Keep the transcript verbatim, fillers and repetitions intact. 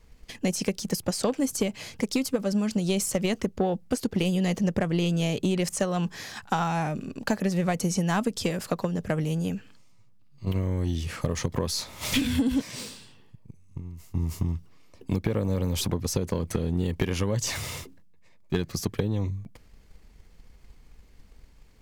найти какие-то способности. Какие у тебя, возможно, есть советы по поступлению на это направление или в целом, а, как развивать эти навыки, в каком направлении? Ой, хороший вопрос. Ну, первое, наверное, что бы я посоветовал, это не переживать перед поступлением.